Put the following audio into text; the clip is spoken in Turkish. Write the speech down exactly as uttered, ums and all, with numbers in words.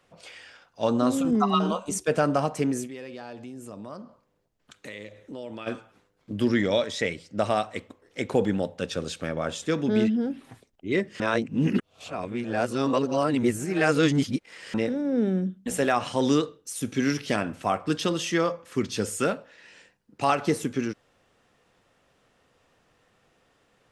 Ondan sonra daha Hmm. no- nispeten daha temiz bir yere geldiğin zaman e, normal duruyor şey daha ek- eko bir modda çalışmaya başlıyor. Bu Hı bir hı. şey. Yani hani Hmm. mesela halı süpürürken farklı çalışıyor fırçası. Parke süpürür